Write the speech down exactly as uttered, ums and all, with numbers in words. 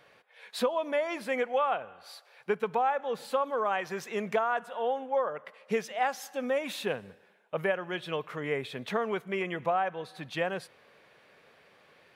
So amazing it was that the Bible summarizes in God's own work his estimation of that original creation. Turn with me in your Bibles to Genesis.